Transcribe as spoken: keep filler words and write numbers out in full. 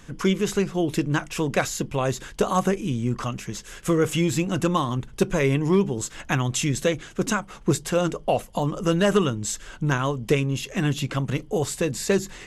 previously halted natural gas supplies to other E U countries for refusing a demand to pay in rubles, and on Tuesday the tap was turned off on the Netherlands. Now Danish energy company Ørsted says